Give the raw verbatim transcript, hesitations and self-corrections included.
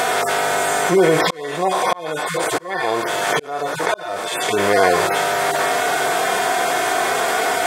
Moving tool is not high enough to touch the ground without a propeller in the air.